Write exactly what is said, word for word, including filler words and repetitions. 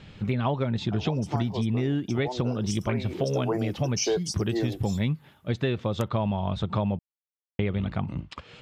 Det er en afgørende situation, fordi de er nede i red zone, og de kan bringe sig foran, men jeg tror med ti på det tidspunkt, ikke? Og i stedet for, så kommer, så kommer og vinder kampen.